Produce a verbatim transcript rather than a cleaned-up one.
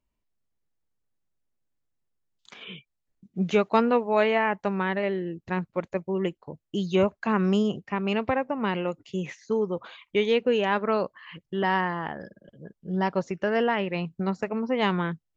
Yo cuando voy a tomar el transporte público y yo cami- camino para tomarlo, que sudo. Yo llego y abro la, la cosita del aire, no sé cómo se llama.